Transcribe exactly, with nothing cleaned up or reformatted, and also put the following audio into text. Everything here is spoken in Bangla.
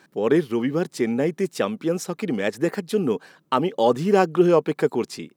পরের রবিবার চেন্নাইতে চ্যাম্পিয়নস হকির ম্যাচ দেখার জন্য আমি অধীর আগ্রহে অপেক্ষা করছি।